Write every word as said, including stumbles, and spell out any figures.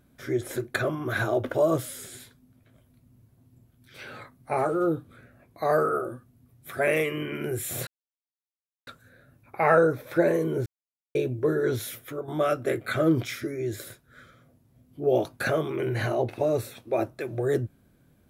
Please come help us. Our, our friends, our friends, neighbors from other countries will come and help us with the word.